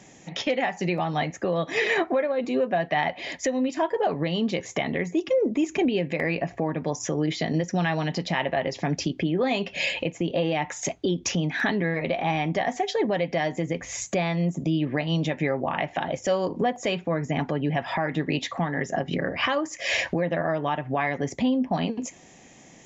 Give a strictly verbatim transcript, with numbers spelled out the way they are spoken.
A kid has to do online school. What do I do about that? So when we talk about range extenders, these can, these can be a very affordable solution. This one I wanted to chat about is from T P Link. It's the A X eighteen hundred. And essentially what it does is extends the range of your Wi-Fi. So let's say, for example, you have hard to reach corners of your house where there are a lot of wireless pain points.